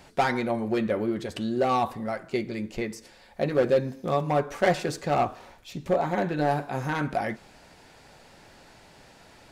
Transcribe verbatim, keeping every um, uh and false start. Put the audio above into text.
banging on the window. We were just laughing like giggling kids. Anyway, then uh, my precious car, she put her hand in her, her handbag.